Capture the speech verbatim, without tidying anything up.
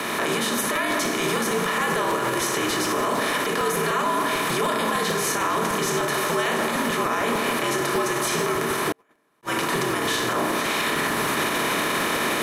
you should start using pedal at this stage as well, because now your imagined sound is not flat and dry as it was at timbre before, like two-dimensional.